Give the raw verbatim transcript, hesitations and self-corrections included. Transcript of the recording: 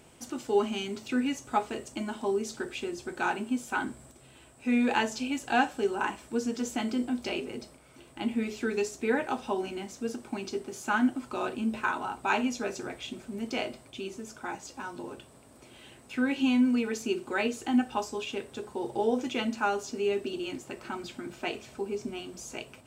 beforehand through his prophets in the Holy Scriptures regarding his Son, who, as to his earthly life, was a descendant of David, and who through the Spirit of holiness was appointed the Son of God in power by his resurrection from the dead, Jesus Christ our Lord. Through him we receive grace and apostleship to call all the Gentiles to the obedience that comes from faith for his name's sake,